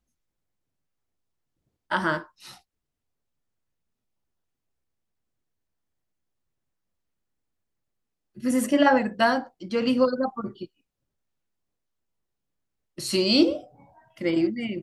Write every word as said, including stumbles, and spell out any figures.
Ajá. Pues es que la verdad, yo elijo esa porque sí, increíble.